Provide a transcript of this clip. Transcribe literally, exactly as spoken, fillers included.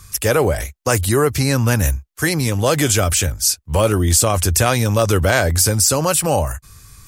Getaway, like European linen, premium luggage options, buttery soft Italian leather bags, and so much more.